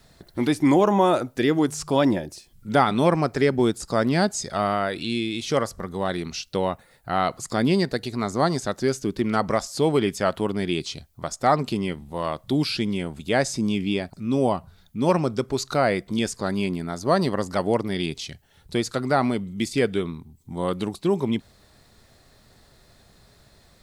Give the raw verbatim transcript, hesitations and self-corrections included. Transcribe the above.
Ну, то есть норма требует склонять. Да, норма требует склонять. И еще раз проговорим, что склонение таких названий соответствует именно образцовой литературной речи. В Останкине, в Тушине, в Ясеневе. Но норма допускает не склонение названий в разговорной речи. То есть, когда мы беседуем друг с другом, не